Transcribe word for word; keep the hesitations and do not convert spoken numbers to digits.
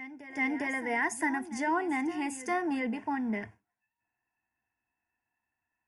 Delaware, son of John and Hester Milby Ponder.